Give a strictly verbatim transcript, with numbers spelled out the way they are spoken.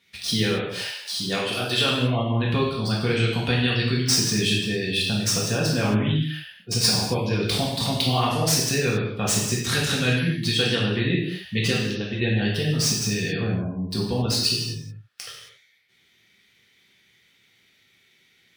qui, euh, qui alors, déjà bon, à mon époque, dans un collège de campagnards des comics, c'était, j'étais, j'étais un extraterrestre, mais alors lui, ça c'est encore de trente, trente ans avant, c'était, euh, enfin, c'était très très mal vu, déjà lire la B D, mais lire de la B D américaine, c'était, ouais, on était au bord de la société.